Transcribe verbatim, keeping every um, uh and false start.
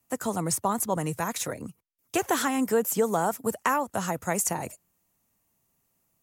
ethical and responsible manufacturing. Get the high-end goods you'll love without the high price tag.